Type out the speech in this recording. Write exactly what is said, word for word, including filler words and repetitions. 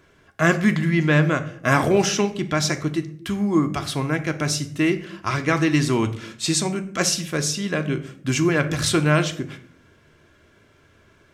Imbu de lui-même, un ronchon qui passe à côté de tout euh, par son incapacité à regarder les autres. C'est sans doute pas si facile hein, de, de jouer un personnage que...